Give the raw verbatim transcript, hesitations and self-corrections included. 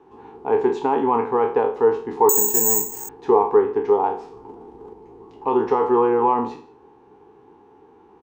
Uh, if it's not, you want to correct that first before continuing to operate the drive. Other drive-related alarms